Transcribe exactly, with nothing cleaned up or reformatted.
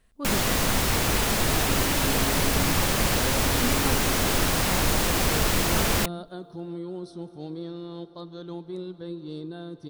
We'll do that. جاءكم يوسف من قبل بالبينات